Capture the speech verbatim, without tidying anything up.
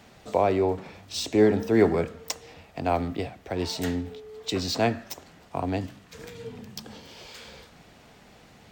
by your Spirit and through your word. And um, yeah, pray this in Jesus' name. Amen.